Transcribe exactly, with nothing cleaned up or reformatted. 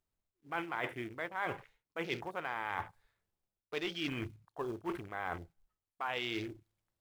มันหมายถึงแม้กระทั่งไปเห็นโฆษณาไปได้ยินคนอื่นพูดถึงมาไป